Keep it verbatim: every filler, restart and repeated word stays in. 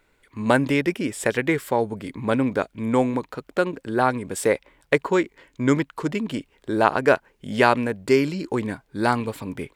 ꯃꯟꯗꯦꯗꯒꯤ ꯁꯦꯇꯔꯗꯦ ꯐꯥꯎꯕꯒꯤ ꯃꯅꯨꯡꯗ ꯅꯣꯡꯃꯈꯛꯇꯪ ꯂꯥꯡꯉꯤꯕꯁꯦ ꯑꯩꯈꯣꯏ ꯅꯨꯃꯤꯠ ꯈꯨꯗꯤꯡꯒꯤ ꯂꯥꯛꯑꯒ ꯌꯥꯝꯅ ꯗꯦꯂꯤ ꯑꯣꯏꯅ ꯂꯥꯡꯕ ꯐꯪꯗꯦ꯫